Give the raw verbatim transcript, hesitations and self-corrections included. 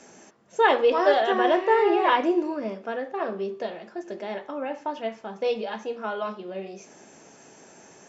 So I waited right by the time ya I didn't know eh by the time I waited right cause the guy like oh very fast very fast then if you ask him how long he won't really